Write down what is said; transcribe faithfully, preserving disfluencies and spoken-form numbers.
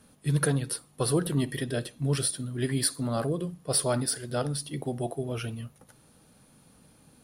И, наконец, позвольте мне передать мужественному ливийскому народу послание солидарности и глубокого уважения.